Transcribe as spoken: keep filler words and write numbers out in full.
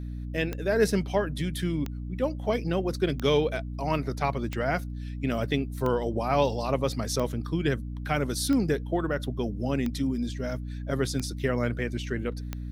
And that is in part due to we don't quite know what's going to go at, on at the top of the draft. You know, I think for a while, a lot of us, myself included, have kind of assumed that quarterbacks will go one and two in this draft ever since the Carolina Panthers traded up to